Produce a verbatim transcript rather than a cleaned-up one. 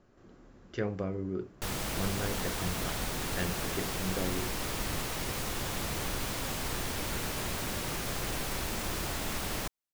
Tiong Bahru Road, Mandai Tekong Park, and Bukit Tunggal Road.